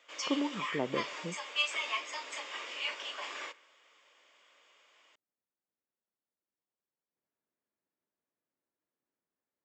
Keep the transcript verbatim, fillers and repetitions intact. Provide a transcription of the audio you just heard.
Cô muốn học là được thôi.